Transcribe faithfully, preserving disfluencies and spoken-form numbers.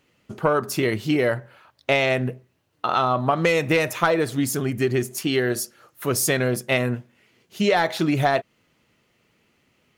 superb tier here. And uh, my man Dan Titus recently did his tiers for Sinners, and he actually had